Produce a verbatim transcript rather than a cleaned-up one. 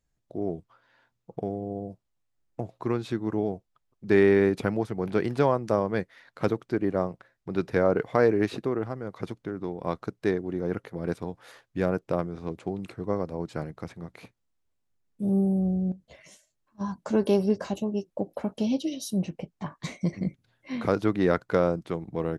고, 어, 어, 그런 식으로 내 잘못을 먼저 인정한 다음에 가족들이랑 먼저 대화를 화해를 시도를 하면 가족들도 아 그때 우리가 이렇게 말해서 미안했다 하면서 좋은 결과가 나오지 않을까 생각해. 음, 아, 그러게, 우리 가족이 꼭 그렇게 해주셨으면 좋겠다. 음. 가족이 약간 좀 뭐랄까